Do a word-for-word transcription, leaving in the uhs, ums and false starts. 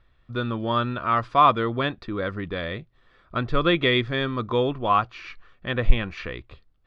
than the one our father went to every day, until they gave him a gold watch and a handshake.